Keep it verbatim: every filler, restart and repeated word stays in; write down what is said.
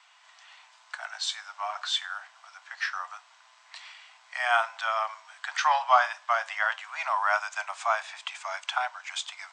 Kind of see the box here with a picture of it. And um, controlled by, by the Arduino rather than a five fifty-five timer, just to give